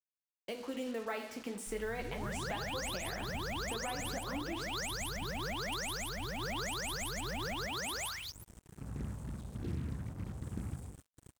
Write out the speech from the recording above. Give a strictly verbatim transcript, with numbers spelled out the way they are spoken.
including the right to considerate and respectful care, the right to understand.